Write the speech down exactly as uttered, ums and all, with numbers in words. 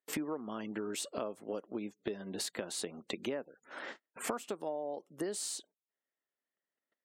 few reminders of what we've been discussing together. First of all, this